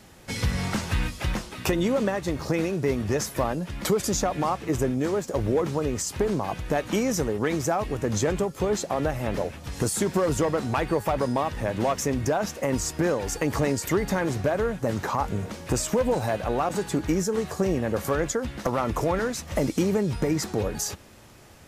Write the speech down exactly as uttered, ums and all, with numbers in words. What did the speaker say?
Can you imagine cleaning being this fun? Twist and Shout Mop is the newest award-winning spin mop that easily wrings out with a gentle push on the handle. The super absorbent microfiber mop head locks in dust and spills and cleans three times better than cotton. The swivel head allows it to easily clean under furniture, around corners, and even baseboards.